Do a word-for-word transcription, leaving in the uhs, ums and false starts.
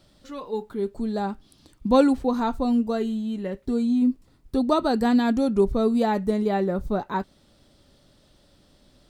Tro okrikula bɔluƒoha ƒe ŋgɔyiyi le to yim togbɔ be Ghana ɖo ɖoƒe wuiadelia le ƒe